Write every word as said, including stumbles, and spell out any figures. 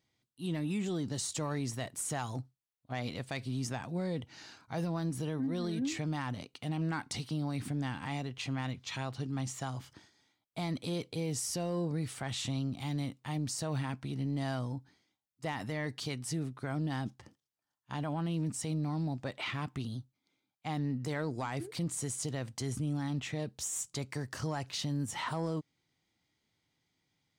you know, usually the stories that sell, right, if I could use that word, are the ones that are really mm-hmm. traumatic. And I'm not taking away from that. I had a traumatic childhood myself. And it is so refreshing. And it, I'm so happy to know that there are kids who've grown up, I don't want to even say normal, but happy. And their life mm-hmm. consisted of Disneyland trips, sticker collections, Hello